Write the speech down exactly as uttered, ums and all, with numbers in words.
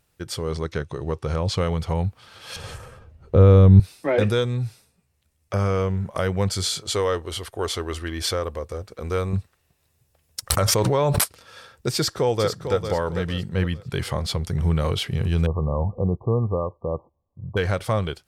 So I was like, what the hell? So I went home. Um, right. And then um, I went to, so I was, of course, I was really sad about that. And then I thought, well, let's just call that, just call that, that bar. Maybe, that, maybe that. They found something. Who knows? You know, you never know. And it turns out that they had found it.